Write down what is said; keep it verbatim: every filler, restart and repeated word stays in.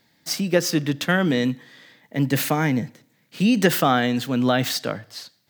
He gets to determine and define it. He defines when life starts.